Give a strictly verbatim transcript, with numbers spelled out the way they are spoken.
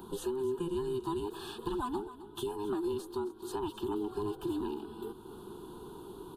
se necesitaría editoría, pero bueno, ¿quién lo ha visto? Sabes que la mujer escribe